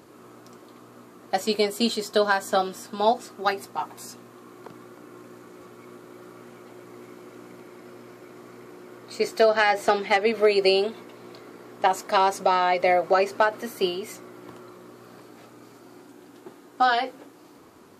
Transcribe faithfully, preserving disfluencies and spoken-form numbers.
As you can see, she still has some small white spots. She still has some heavy breathing that's caused by their white spot disease. But